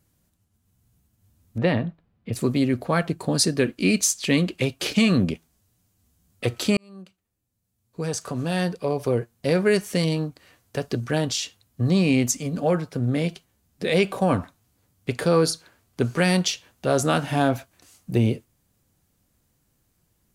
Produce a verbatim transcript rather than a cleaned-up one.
then it will be required to consider each string a king. A king who has command over everything that the branch needs in order to make the acorn, because the branch does not have the